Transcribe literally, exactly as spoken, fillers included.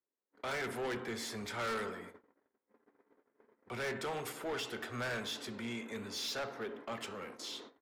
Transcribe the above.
I avoid this entirely, but I don't force the commands to be in a separate utterance.